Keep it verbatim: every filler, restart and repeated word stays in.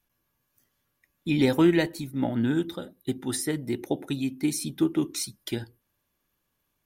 Il est relativement neutre et possède des propriétés cytotoxiques.